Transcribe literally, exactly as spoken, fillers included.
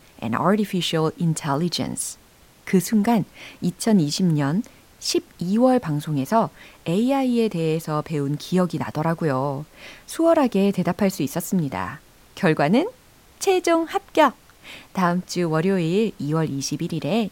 and Artificial Intelligence. 그 순간 이천이십 년 십이월 방송에서 에이아이에 대해서 배운 기억이 나더라고요. 수월하게 대답할 수 있었습니다. 결과는 최종 합격! 다음 주 월요일 이월 이십일일에